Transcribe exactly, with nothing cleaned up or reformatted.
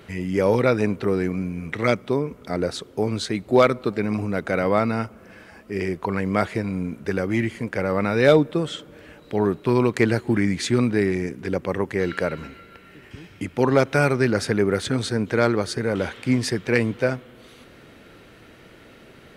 Y ahora, dentro de un rato, a las once y cuarto, tenemos una caravana eh, con la imagen de la Virgen, caravana de autos, por todo lo que es la jurisdicción de, de la Parroquia del Carmen. Y por la tarde la celebración central va a ser a las quince treinta